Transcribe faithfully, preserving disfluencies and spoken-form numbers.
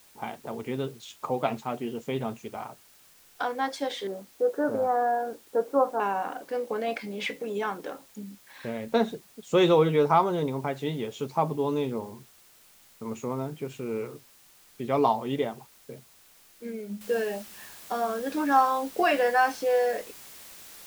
派，但我觉得口感差距是非常巨大的。啊，那确实，就这边的做法跟国内肯定是不一样的。嗯，对，但是所以说我就觉得他们这个牛排其实也是差不多那种，怎么说呢，就是比较老一点嘛。对，嗯，对，呃，就通常贵的那些